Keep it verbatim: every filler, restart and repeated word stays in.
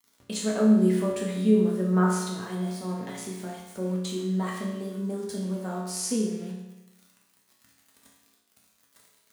It were only for to humour the master I let on as if I thought you laugh and leave Milton without seeing me.